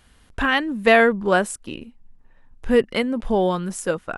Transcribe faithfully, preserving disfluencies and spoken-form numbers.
Pan Verbleski put in the pole on the sofa.